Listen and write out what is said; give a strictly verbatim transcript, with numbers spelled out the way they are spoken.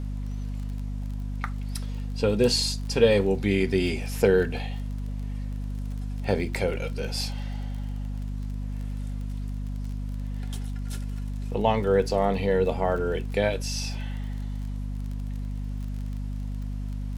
So this today will be the third heavy coat of this. The longer it's on here, the harder it gets.